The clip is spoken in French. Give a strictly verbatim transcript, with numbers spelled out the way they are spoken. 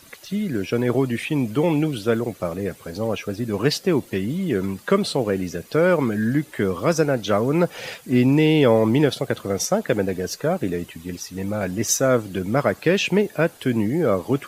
Cty, le jeune héros du film dont nous allons parler à présent, a choisi de rester au pays. Comme son réalisateur, Luc Razanadjaone est né en mille neuf cent quatre-vingt-cinq à Madagascar. Il a étudié le cinéma à l'E S A V de Marrakech, mais a tenu à retourner